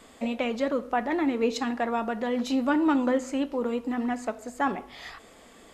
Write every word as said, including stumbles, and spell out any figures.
sanitiser ઉત્પાદન અને વેચાણ કરવા બદલ જીવન મંગલસિંહ પુરોહિત નામના શખ્સ સામે